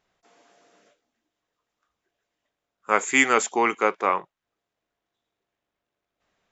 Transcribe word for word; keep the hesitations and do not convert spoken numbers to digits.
афина сколько там